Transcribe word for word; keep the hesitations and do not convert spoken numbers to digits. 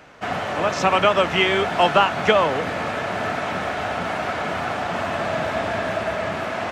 Well, let's have another view of that goal.